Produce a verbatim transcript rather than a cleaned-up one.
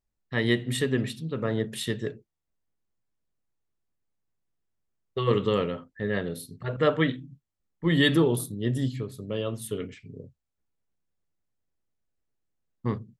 Ha, yetmişe demiştim de ben yetmiş yedi. Doğru doğru. Helal olsun. Hatta bu bu yedi olsun. Yedi iki olsun. Ben yanlış söylemişim ya. Hı.